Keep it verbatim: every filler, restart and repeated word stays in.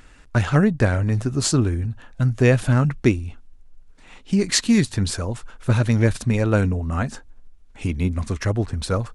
I hurried down into the saloon and there found B. He excused himself for having left me alone all night. He need not have troubled himself.